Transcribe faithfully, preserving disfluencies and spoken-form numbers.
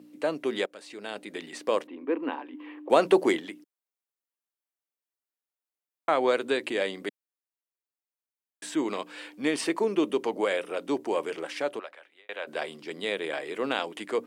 tanto gli appassionati degli sport invernali quanto quelli. Howard, che ha inventato nessuno, nel secondo dopoguerra, dopo aver lasciato la carriera da ingegnere aeronautico,